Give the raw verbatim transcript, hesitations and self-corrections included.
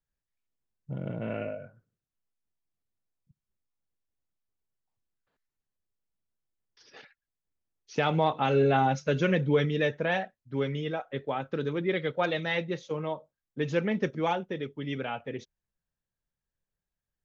Eh, Siamo alla stagione duemilatré-duemilaquattro. Devo dire che qua le medie sono leggermente più alte ed equilibrate